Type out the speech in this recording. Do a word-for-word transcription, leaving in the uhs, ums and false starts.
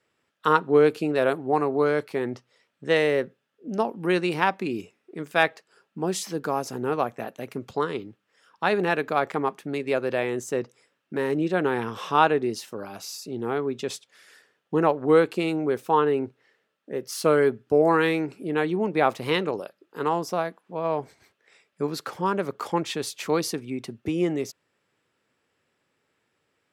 aren't working, they don't want to work, and they're not really happy. In fact, most of the guys I know like that, they complain. I even had a guy come up to me the other day and said, man, you don't know how hard it is for us. You know, we just, we're not working, we're finding it's so boring, you know, you wouldn't be able to handle it. And I was like, well, it was kind of a conscious choice of you to be in this